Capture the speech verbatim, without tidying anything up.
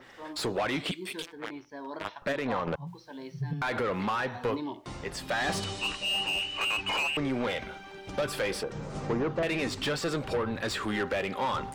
So why do you keep betting on them? I go to my book. It's fast when you win. Let's face it, where you're betting is just as important as who you're betting on.